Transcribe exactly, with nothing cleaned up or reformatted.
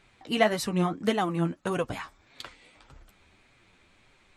y la desunión de la Unión Europea.